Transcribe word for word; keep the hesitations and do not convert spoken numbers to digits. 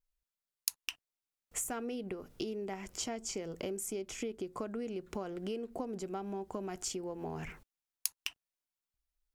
Samidoh, Indah, Churchill, M C A Tricky kod Willy Paul gin kuom jomamoko machiwo mor.